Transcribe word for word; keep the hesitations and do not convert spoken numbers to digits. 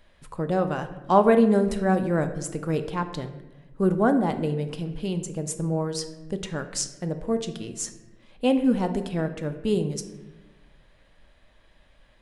of Cordova, already known throughout Europe as the Great Captain, who had won that name in campaigns against the Moors, the Turks, and the Portuguese, and who had the character of being his